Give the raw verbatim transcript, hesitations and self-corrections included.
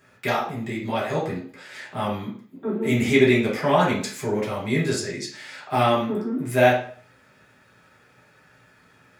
gut indeed might help in um, mm-hmm. inhibiting the priming for autoimmune disease, um, mm-hmm. that